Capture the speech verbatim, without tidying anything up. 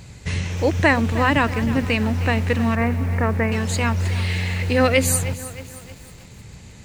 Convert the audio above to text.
upē un pa vairākiem gadiem upē pirmo reizi peldējos, jā. Jo es